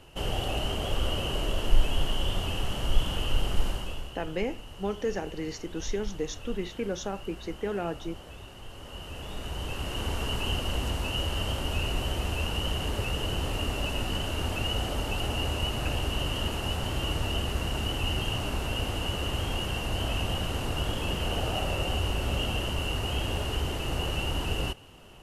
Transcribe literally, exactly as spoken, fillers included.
També moltes altres institucions d'estudis filosòfics i teològics